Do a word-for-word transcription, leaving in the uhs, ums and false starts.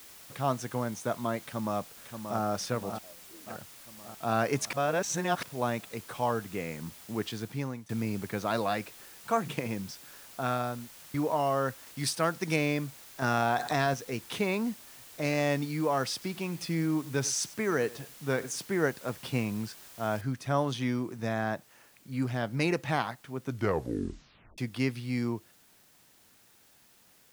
consequence that might come up, come up uh, several times. Uh, it's like a card game, which is appealing to me because I like card games. Um, you are you start the game uh, as a king, and you are speaking to the spirit, the spirit of kings, uh, who tells you that you have made a pact with the devil to give you